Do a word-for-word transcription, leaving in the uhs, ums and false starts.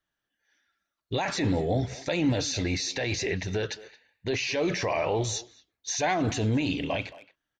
Lattimore famously stated that "the show trials sound to me like